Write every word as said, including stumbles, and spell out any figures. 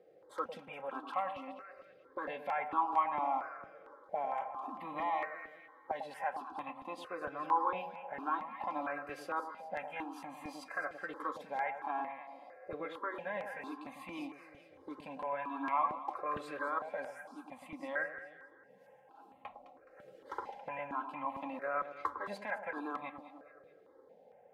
so to be able to charge it. But if I don't want to uh, do that, I just have to put it this way, the normal way. I kind of light this up. Again, since this is kind of pretty close to the iPad, it works pretty nice. As you can see, you can go in and out, close it up, as you can see there. And then I can open it up. I just kind of put a little bit